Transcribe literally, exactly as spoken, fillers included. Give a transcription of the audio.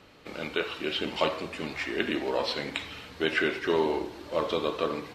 Այնտեղ ես իմ հայտնություն չի էլի, որ ասենք վերջերջո արձադատարն